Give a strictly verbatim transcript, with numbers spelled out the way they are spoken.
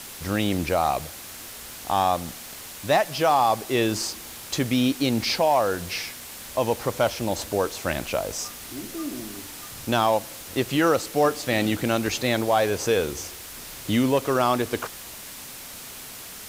dream job. Um, that job is to be in charge of a professional sports franchise. Mm-hmm. Now, if you're a sports fan, you can understand why this is. You look around at the